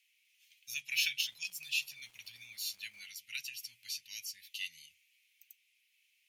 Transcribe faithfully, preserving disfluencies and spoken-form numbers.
За прошедший год значительно продвинулось судебное разбирательство по ситуации в Кении.